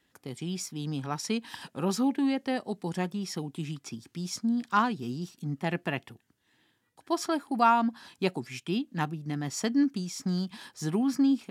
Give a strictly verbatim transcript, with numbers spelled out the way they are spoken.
kteří svými hlasy rozhodujete o pořadí soutěžících písní a jejich interpretů. K poslechu vám, jako vždy, nabídneme sedm písní z různých